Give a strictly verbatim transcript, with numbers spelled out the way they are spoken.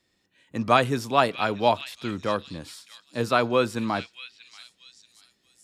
And by his light I walked through darkness, as I was in my